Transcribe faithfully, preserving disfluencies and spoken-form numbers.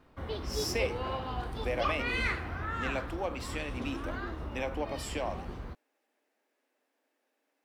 Se veramente nella tua missione di vita, nella tua passione,